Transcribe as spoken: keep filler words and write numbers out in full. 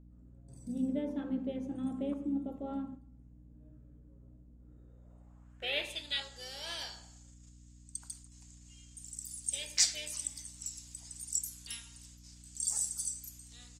நீங்கதான் சாமி பேசணும். பேசுங்க பாப்பா. பேசுங்க அவங்க. பேசு பேசு.